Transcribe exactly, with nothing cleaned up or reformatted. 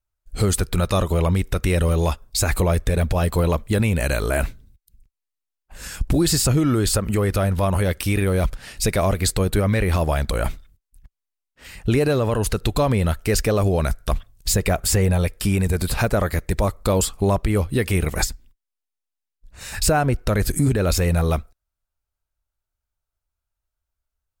höystettynä tarkoilla mittatiedoilla, sähkölaitteiden paikoilla ja niin edelleen. Puisissa hyllyissä joitain vanhoja kirjoja sekä arkistoituja merihavaintoja. Liedellä varustettu kamiina keskellä huonetta sekä seinälle kiinnitetyt hätärakettipakkaus, lapio ja kirves. Säämittarit yhdellä seinällä